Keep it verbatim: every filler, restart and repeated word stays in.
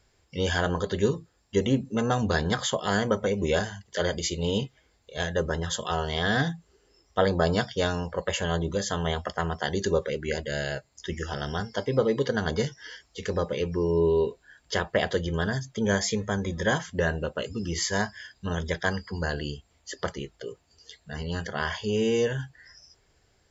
Ini halaman ketujuh. Jadi memang banyak soalnya Bapak Ibu ya. Kita lihat di sini ya, ada banyak soalnya. Paling banyak yang profesional juga sama yang pertama tadi itu Bapak Ibu ya, ada tujuh halaman. Tapi Bapak Ibu tenang aja. Jika Bapak Ibu capek atau gimana, tinggal simpan di draft dan Bapak Ibu bisa mengerjakan kembali seperti itu. Nah, ini yang terakhir.